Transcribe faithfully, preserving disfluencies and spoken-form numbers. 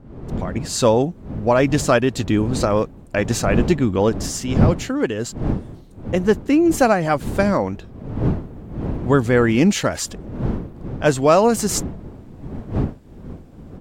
party. So what I decided to do was I, I decided to Google it to see how true it is. And the things that I have found were very interesting, as well as this